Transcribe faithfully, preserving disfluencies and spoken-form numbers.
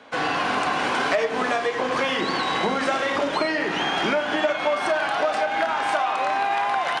Et vous l'avez compris, vous avez compris, le pilote français à la troisième place.